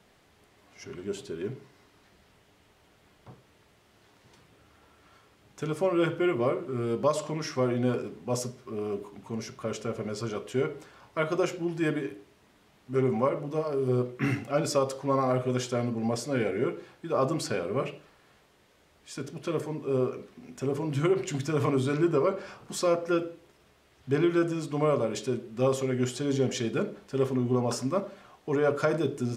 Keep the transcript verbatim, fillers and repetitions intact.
Şöyle göstereyim. Telefon rehberi var, bas konuş var, yine basıp konuşup karşı tarafa mesaj atıyor. Arkadaş bul diye bir bölüm var. Bu da aynı saati kullanan arkadaşlarını bulmasına yarıyor. Bir de adım sayar var. İşte bu telefon, telefon diyorum çünkü telefon özelliği de var. Bu saatle belirlediğiniz numaralar, işte daha sonra göstereceğim şeyden, telefon uygulamasından oraya kaydettiğiniz